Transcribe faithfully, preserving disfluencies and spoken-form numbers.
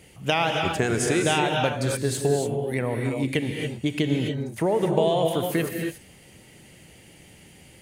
That, Tennessee. that, but just this whole, you know, you can you can throw the ball for fifty.